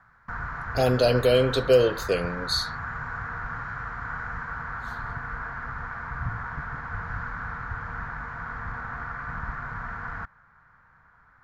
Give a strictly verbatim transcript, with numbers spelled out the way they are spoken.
And I'm going to build things.